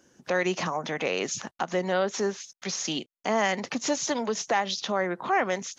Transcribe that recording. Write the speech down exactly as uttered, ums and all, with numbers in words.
thirty calendar days of the notice's receipt and consistent with statutory requirements,